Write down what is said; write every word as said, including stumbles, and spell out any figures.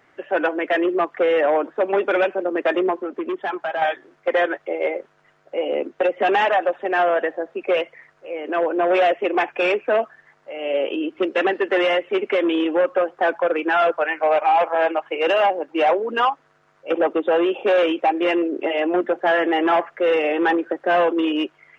son los mecanismos que, o son muy perversos los mecanismos que utilizan para querer eh, eh, presionar a los senadores. Así que eh, no, no voy a decir más que eso. Eh, y simplemente te voy a decir que mi voto está coordinado con el gobernador Rolando Figueroa desde el día uno, es lo que yo dije, y también eh, muchos saben en off que he manifestado mi